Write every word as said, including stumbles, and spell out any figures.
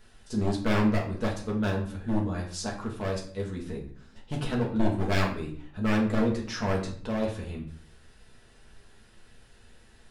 and he is bound up with that of a man for whom I have sacrificed everything. He cannot live without me, and I am going to try to die for him.